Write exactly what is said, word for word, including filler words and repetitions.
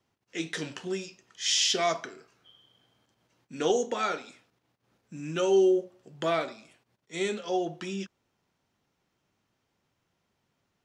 a complete shocker. Nobody, nobody, N O B